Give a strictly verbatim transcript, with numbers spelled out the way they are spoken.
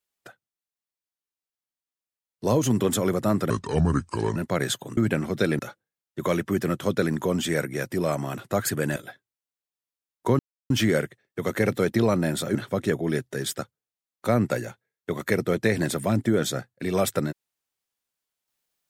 Lausuntonsa olivat antaneet amerikkalainen pariskunta yhden hotellinta, joka oli pyytänyt hotellin conciergeä tilaamaan taksiveneelle. Concierge, joka kertoi tilanneensa yhden vakiokuljettajista, kantaja, joka kertoi tehneensä vain työnsä, eli lastaneen